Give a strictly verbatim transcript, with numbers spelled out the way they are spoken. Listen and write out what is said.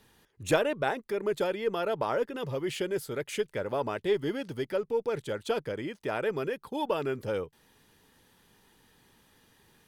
જ્યારે બેંક કર્મચારીએ મારા બાળકના ભવિષ્યને સુરક્ષિત કરવા માટે વિવિધ વિકલ્પો પર ચર્ચા કરી ત્યારે મને ખૂબ આનંદ થયો.